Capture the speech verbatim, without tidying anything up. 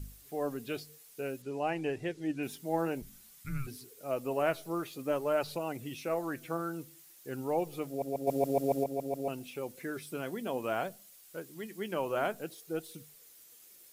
before, but just the, the line that hit me this morning is uh, the last verse of that last song. He shall return in robes of one shall pierce the night. We know that. We we know that. That's that's